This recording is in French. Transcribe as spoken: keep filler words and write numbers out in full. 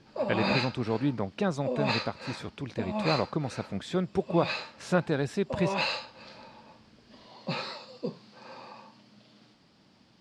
Elle est présente aujourd'hui dans quinze antennes réparties sur tout le territoire. Alors comment ça fonctionne? Pourquoi s'intéresser précisément